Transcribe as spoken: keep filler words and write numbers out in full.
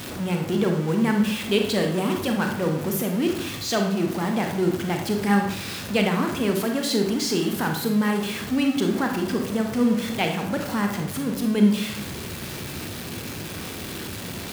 ngàn tỷ đồng mỗi năm để trợ giá cho hoạt động của xe buýt, song hiệu quả đạt được là chưa cao. Do đó, theo Phó Giáo sư Tiến sĩ Phạm Xuân Mai, nguyên trưởng khoa kỹ thuật giao thông Đại học Bách khoa Thành phố Hồ Chí Minh,